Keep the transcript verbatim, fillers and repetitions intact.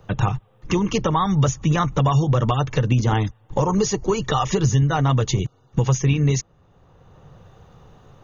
था कि उनकी तमाम बस्तियां तबाह बर्बाद कर दी जाएं और उनमें से कोई काफिर जिंदा ना बचे। मुफस्सिरीन ने